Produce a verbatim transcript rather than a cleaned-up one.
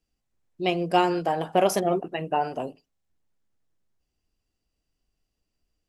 Me encantan, los perros enormes me encantan.